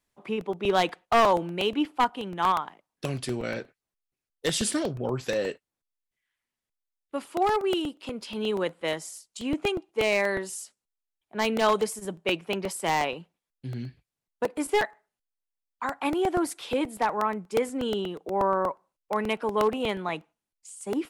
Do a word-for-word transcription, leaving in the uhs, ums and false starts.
people be like, oh, maybe fucking not. Don't do it. It's just not worth it. Before we continue with this, do you think there's, and I know this is a big thing to say, mm-hmm. but is there, are any of those kids that were on Disney or or Nickelodeon, like, safe